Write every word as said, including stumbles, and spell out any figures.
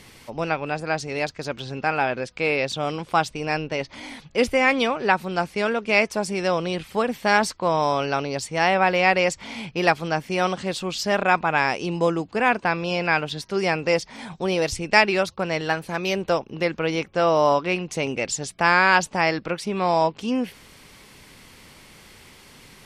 Bueno, algunas de las ideas que se presentan, la verdad es que son fascinantes. Este año, la Fundación lo que ha hecho ha sido unir fuerzas con la Universidad de Baleares y la Fundación Jesús Serra para involucrar también a los estudiantes universitarios con el lanzamiento del proyecto Game Changers. Está hasta el próximo quince